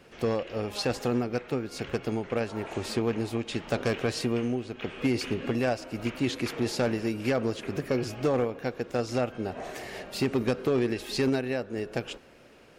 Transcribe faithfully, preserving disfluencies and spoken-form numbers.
То вся страна готовится к этому празднику. Сегодня звучит такая красивая музыка, песни, пляски, детишки сплясали, яблочко. Да как здорово, как это азартно. Все подготовились, все нарядные. Так что